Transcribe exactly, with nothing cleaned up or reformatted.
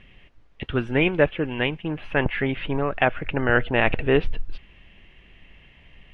It was named after the nineteenth century female African-American activist,